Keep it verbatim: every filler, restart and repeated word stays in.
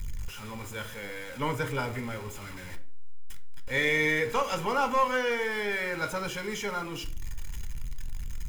אני לא מצליח, לא מצליח להבין מה היא רוצה ממני. טוב, אז בואו נעבור לצד השני שלנו.